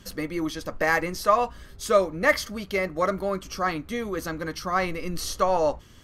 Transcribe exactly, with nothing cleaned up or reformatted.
Maybe it was just a bad install. So next weekend, what I'm going to try and do is I'm going to try and install